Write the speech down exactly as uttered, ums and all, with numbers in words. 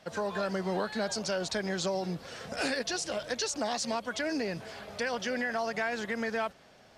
A program we've been working at since I was ten years old, and it's just a, it's just an awesome opportunity. And Dale Junior and all the guys are giving me the opportunity.